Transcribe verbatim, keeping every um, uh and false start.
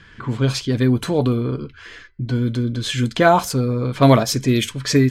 découvrir ce qu'il y avait autour de, de, de, de ce jeu de cartes. Enfin voilà, c'était, je trouve que c'est